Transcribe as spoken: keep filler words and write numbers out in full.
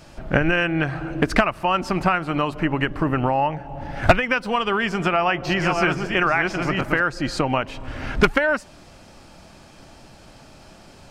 And then it's kind of fun sometimes when those people get proven wrong. I think that's one of the reasons that I like Jesus' you know, interactions with the Pharisees so much. The Pharisees